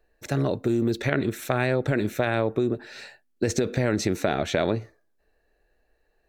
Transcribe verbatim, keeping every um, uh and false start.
We've done a lot of boomers, parenting fail, parenting fail, boomer. Let's do a parenting fail, shall we?